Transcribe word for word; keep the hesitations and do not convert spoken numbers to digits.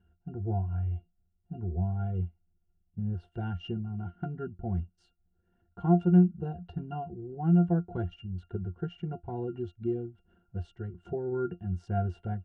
and why, and why, in this fashion on a hundred points, confident that to not one of our questions could the Christian apologist give a straightforward and satisfactory